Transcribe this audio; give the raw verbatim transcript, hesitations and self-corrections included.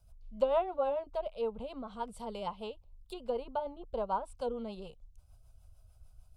दळणवळण तर एवढे महाग झाले आहे की गरिबांनी प्रवास करू नये.